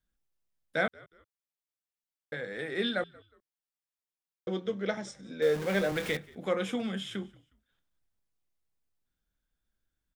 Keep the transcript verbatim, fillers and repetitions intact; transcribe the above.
تمام. الا والدوج لحس دماغ الامريكان وكرشوه ومشوه.